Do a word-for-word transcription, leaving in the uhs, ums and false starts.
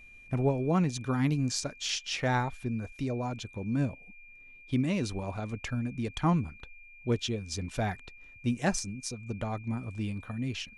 And while one is grinding such chaff in the theological mill, he may as well have a turn at the atonement, which is, in fact, the essence of the dogma of the Incarnation.